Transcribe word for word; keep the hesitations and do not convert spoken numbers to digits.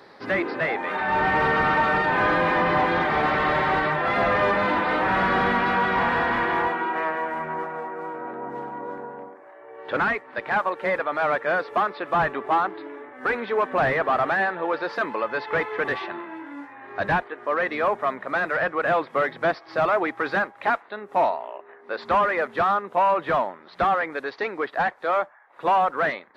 States Navy. Tonight, the Cavalcade of America, sponsored by DuPont, brings you a play about a man who was a symbol of this great tradition. Adapted for radio from Commander Edward Ellsberg's bestseller, we present Captain Paul, the story of John Paul Jones, starring the distinguished actor Claude Rains.